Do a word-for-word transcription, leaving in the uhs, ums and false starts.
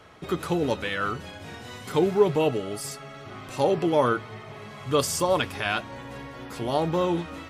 Coca-Cola Bear, Cobra Bubbles, Paul Blart, the Sonic Hat, Colombo,